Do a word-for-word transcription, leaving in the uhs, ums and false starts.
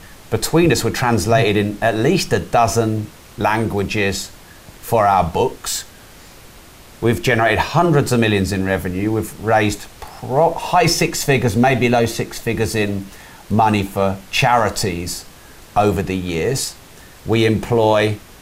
Between us, we're translated in at least a dozen languages for our books. We've generated hundreds of millions in revenue. We've raised pro- high six figures, maybe low six figures in money for charities over the years. We employ